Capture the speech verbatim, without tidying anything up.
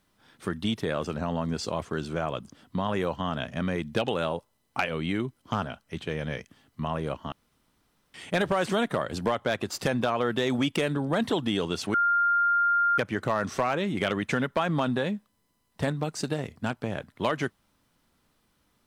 for details on how long this offer is valid. Malio Hana, M A L L I O U, Hana, H A N A, Malio Hana. Enterprise Rent-A-Car has brought back its ten dollars a day weekend rental deal this week. Pick up your car on Friday. You got to return it by Monday. ten bucks a day. Not bad. Larger